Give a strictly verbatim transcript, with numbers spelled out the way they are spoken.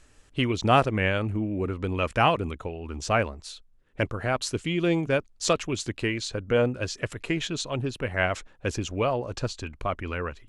He was not a man who would have been left out in the cold in silence, and perhaps the feeling that such was the case had been as efficacious on his behalf as his well-attested popularity.